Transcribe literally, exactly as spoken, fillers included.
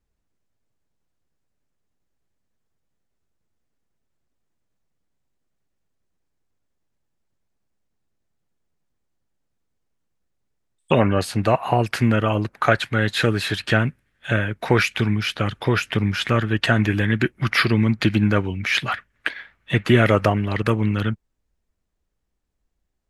Sonrasında altınları alıp kaçmaya çalışırken e, koşturmuşlar, koşturmuşlar ve kendilerini bir uçurumun dibinde bulmuşlar. E diğer adamlar da bunların